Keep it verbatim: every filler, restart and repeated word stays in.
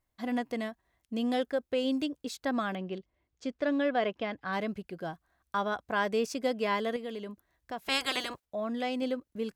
ഉദാഹരണത്തിന്, നിങ്ങൾക്ക് പെയിന്റിംഗ് ഇഷ്ടമാണെങ്കിൽ, ചിത്രങ്ങൾ വരയ്ക്കാൻ ആരംഭിക്കുക, അവ പ്രാദേശിക ഗാലറികളിലും കഫേകളിലും ഓൺലൈനിലും വിൽക്കുക.